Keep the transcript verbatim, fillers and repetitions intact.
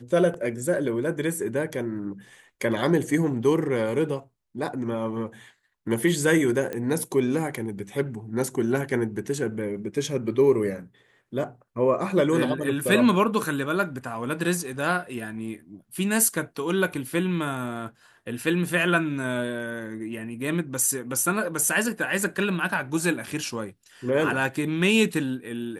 ثلاث اجزاء لولاد رزق ده كان كان عامل فيهم دور رضا. لا ما ما فيش زيه، ده الناس كلها كانت بتحبه، الناس كلها كانت بتشهد بتشهد بدوره يعني. لا هو احلى لون ال- عمله الفيلم بصراحة. برضو خلي بالك بتاع ولاد رزق ده، يعني في ناس كانت تقول لك الفيلم آه، الفيلم فعلا آه، يعني جامد، بس بس انا بس عايزك عايز اتكلم معاك على الجزء الاخير شويه، ماله؟ على كميه ال ال